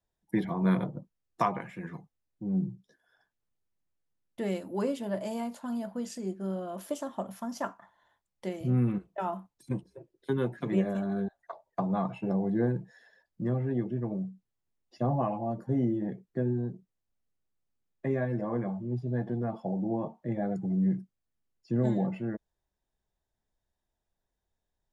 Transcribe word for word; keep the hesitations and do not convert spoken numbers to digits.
非常的大展身手。嗯，对，我也觉得 A I 创业会是一个非常好的方向。对，嗯，要真真的特别强大。是的，我觉得你要是有这种想法的话，可以跟 A I 聊一聊，因为现在真的好多 A I 的工具。其实我是